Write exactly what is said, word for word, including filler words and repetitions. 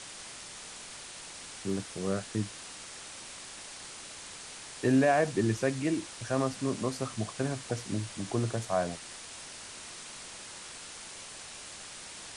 لك واحد. اللاعب اللي سجل في خمس ن- نسخ مختلفة في كأس من من كل كأس عالم.